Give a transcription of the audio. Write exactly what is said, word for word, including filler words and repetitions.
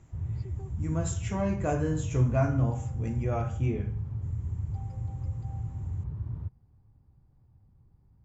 You must try Garden Stroganoff when you are here.